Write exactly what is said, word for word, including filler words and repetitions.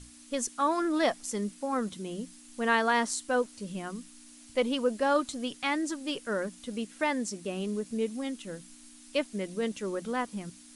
His own lips informed me, when I last spoke to him, that he would go to the ends of the earth to be friends again with Midwinter, if Midwinter would let him.